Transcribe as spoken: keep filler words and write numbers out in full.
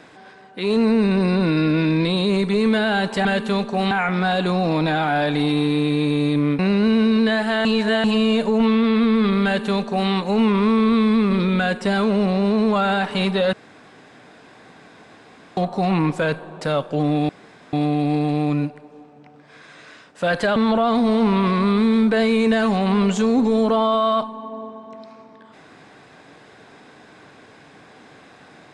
إني بما تعملون أعملون عليم. إن هذه أمتكم أمة واحدة فاتقون فتأمرهم بينهم زبرا